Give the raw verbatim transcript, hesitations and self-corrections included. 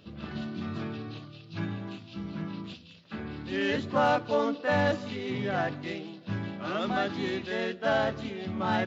Isto acontece a quem ama de verdade, mas